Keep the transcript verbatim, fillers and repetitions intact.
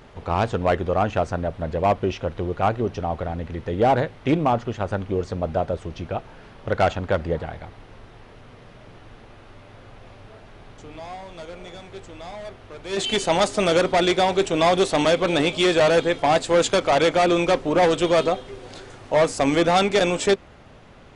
कहा सुनवाई के दौरान शासन ने अपना जवाब पेश करते हुए कहा कि वो चुनाव कराने के लिए तैयार है। तीन मार्च को शासन की ओर से मतदाता सूची का प्रकाशन कर दिया जाएगा। चुनाव, नगर निगम के चुनाव और प्रदेश की समस्त नगर पालिकाओं के चुनाव जो समय पर नहीं किए जा रहे थे, पांच वर्ष का कार्यकाल उनका पूरा हो चुका था और संविधान के अनुच्छेद